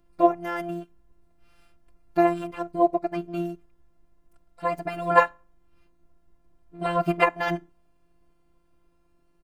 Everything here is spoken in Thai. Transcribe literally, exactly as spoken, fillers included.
ตัวงานนี้ก็เห็นทำตัวปกติดีใครจะไปรู้ล่ะว่าเราคิดแบบนั้น